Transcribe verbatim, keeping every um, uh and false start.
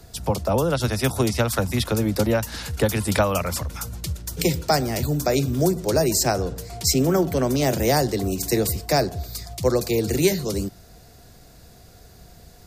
portavoz de la Asociación Judicial Francisco de Vitoria, que ha criticado la reforma. Que España es un país muy polarizado, sin una autonomía real del Ministerio Fiscal, por lo que el riesgo de